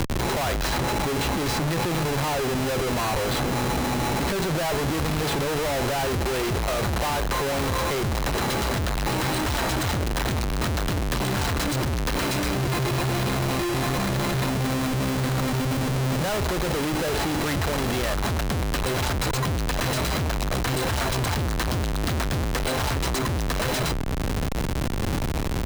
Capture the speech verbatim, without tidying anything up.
price, which is significantly higher than the other models. Because of that, we're giving this an overall value grade of five point eight. Now let's look at the Ricoh C three twenty D N.